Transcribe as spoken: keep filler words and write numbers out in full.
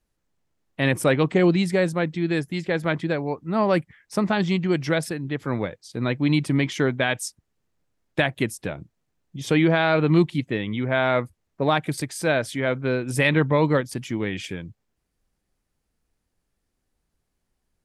And it's like, okay, well, these guys might do this. These guys might do that. Well, no, like sometimes you need to address it in different ways. And like, we need to make sure that's, that gets done. So you have the Mookie thing. You have the lack of success. You have the Xander Bogaerts situation.